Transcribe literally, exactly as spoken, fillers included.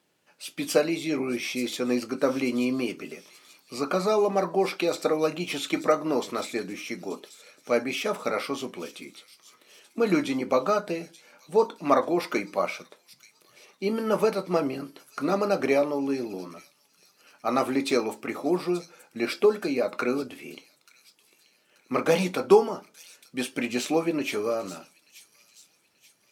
специализирующаяся на изготовлении мебели, заказала Маргошке астрологический прогноз на следующий год, пообещав хорошо заплатить. Мы люди небогатые, вот Маргошка и пашет. Именно в этот момент к нам и нагрянула Илона. Она влетела в прихожую, лишь только я открыла дверь. «Маргарита дома?» – без предисловий начала она.